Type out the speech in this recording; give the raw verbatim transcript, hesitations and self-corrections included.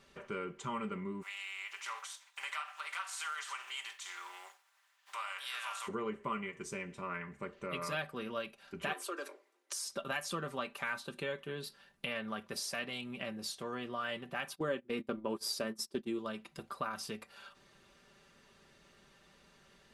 The tone of the movie, the jokes, and it got like, it got serious when it needed to, but yeah. it was also really funny at the same time. Like the exactly like that sort of that sort of like cast of characters and like the setting and the storyline. That's where it made the most sense to do like the classic